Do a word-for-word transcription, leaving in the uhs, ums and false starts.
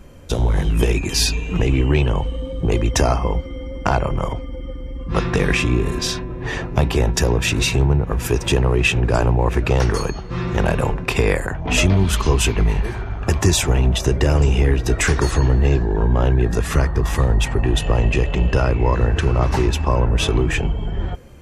Somewhere in Vegas, maybe Reno, maybe Tahoe, I don't know. But there she is. I can't tell if she's human or fifth generation gynomorphic android, and I don't care. She moves closer to me. At this range, the downy hairs that trickle from her navel remind me of the fractal ferns produced by injecting dyed water into an aqueous polymer solution.